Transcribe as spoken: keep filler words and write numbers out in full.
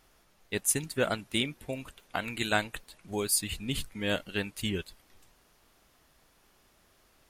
Jetzt sind wir an dem Punkt angelangt, wo es sich nicht mehr rentiert.